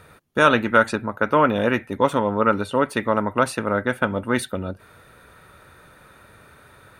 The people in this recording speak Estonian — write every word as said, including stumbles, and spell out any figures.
Pealegi peaksid Makedoonia, eriti Kosovo võrreldes Rootsiga olema klassi võrra kehvemad võistkonnad.